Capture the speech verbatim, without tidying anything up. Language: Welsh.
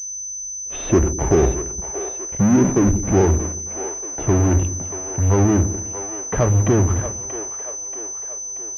Sirco, hir-feidlon, tywyllt, mywyd, carnguwch.